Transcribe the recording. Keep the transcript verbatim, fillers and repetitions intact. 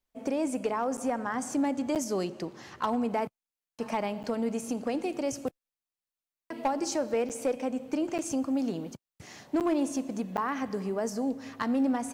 treze graus e a máxima de dezoito. A umidade ficará em torno de cinquenta e três por cento. Pode chover cerca de trinta e cinco milímetros. No município de Barra do Rio Azul, a mínima